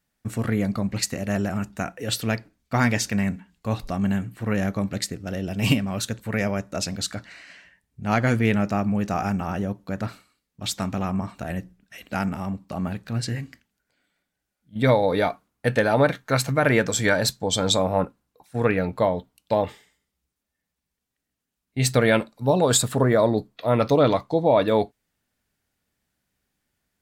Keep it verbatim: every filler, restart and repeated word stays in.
Furion kompleksin edelleen on, että jos tulee kahdenkeskeinen kohtaaminen Furia ja kompleksin välillä, niin mä uskon, että Furia voittaa sen, koska ne on aika hyvin noita muita N A-joukkoita vastaan pelaamaan, tai ei nyt ei N A, mutta amerikkalaisia. Joo, ja etelä-amerikkalaista väriä tosiaan Espooseen saadaan Furian kautta. Historian valoissa Furia on ollut aina todella kovaa joukkoa.